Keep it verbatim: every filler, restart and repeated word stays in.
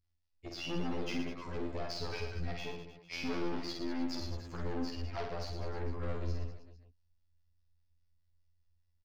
It's human nature to crave that social connection. Sharing experiences with friends can help us learn and grow as